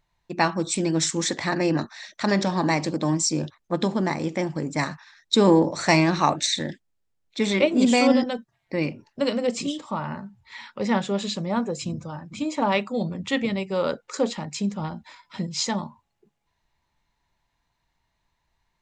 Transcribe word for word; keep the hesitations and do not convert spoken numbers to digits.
一般会去那个熟食摊位嘛，他们正好卖这个东西，我都会买一份回家，就很好吃。就是哎，你一般说的那对。那个那个青团，我想说是什么样子的青团？听起来跟我们这边的一个特产青团很像。